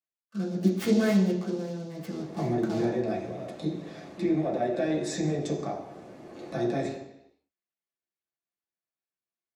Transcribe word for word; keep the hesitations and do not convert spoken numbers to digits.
あの一枚肉のような状態、あまり見られないような時っていうのは大体水面直下、大体